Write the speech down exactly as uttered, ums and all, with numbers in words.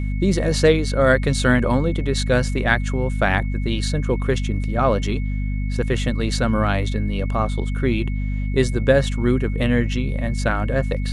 These essays are concerned only to discuss the actual fact that the central Christian theology, sufficiently summarized in the Apostles' Creed, is the best root of energy and sound ethics.